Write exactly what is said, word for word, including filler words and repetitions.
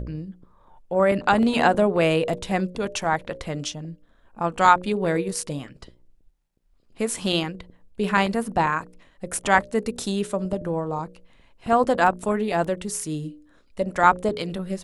or in any other way attempt to attract attention, I'll drop you where you stand." His hand, behind his back, extracted the key from the door lock, held it up for the other to see, then dropped it into his